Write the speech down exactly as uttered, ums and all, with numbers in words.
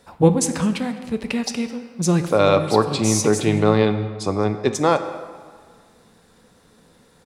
What was the contract that the Cavs gave him? Was it like uh, fourteen, like thirteen million, something? It's not